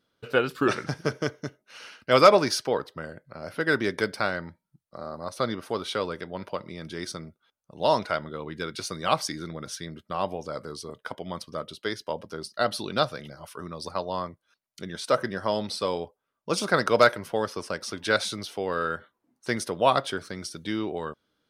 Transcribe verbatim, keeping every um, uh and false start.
That is proven. Now, is that all these sports, Merritt? Uh, I figured it'd be a good time. Um, I was telling you before the show, like at one point, me and Jason, a long time ago, we did it just in the off season when it seemed novel that there's a couple months without just baseball, but there's absolutely nothing now for who knows how long, and you're stuck in your home. So let's just kind of go back and forth with like suggestions for things to watch or things to do or